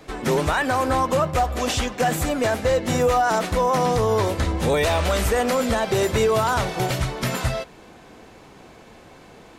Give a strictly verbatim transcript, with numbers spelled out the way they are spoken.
ndo maana unaogopa kushika simu ya baby wako. Oya mwenzenu na baby wangu,